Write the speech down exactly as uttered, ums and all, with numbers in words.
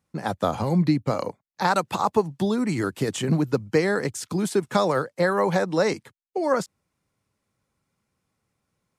at the Home Depot. Add a pop of blue to your kitchen with the Behr exclusive color Arrowhead Lake, or a